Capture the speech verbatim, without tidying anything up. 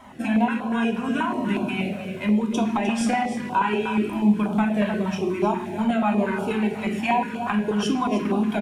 No hay duda de que en muchos países hay, por parte del consumidor, una valoración especial al consumo de productos